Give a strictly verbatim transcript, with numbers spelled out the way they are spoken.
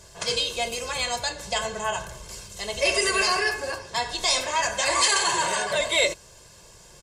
Jadi yang di rumah yang nonton jangan berharap. Karena kita, eh, kita berharap, nah, kita yang berharap. Jangan. Oke. Okay.